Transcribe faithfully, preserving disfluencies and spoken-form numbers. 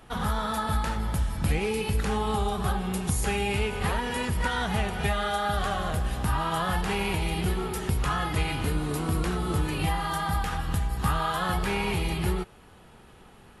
देखो हमसे करता है प्यार, हालेलू हालेलूया हालेलू।